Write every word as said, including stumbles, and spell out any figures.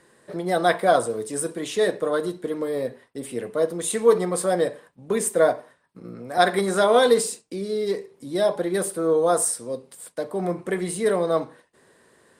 меня наказывать и запрещает проводить прямые эфиры. Поэтому сегодня мы с вами быстро организовались, и я приветствую вас вот в таком импровизированном